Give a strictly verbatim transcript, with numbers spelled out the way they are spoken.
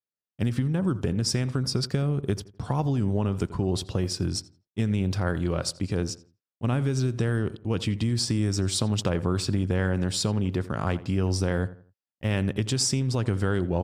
And if you've never been to San Francisco, it's probably one of the coolest places in the entire U S, because when I visited there, what you do see is there's so much diversity there and there's so many different ideals there. And it just seems like a very welcoming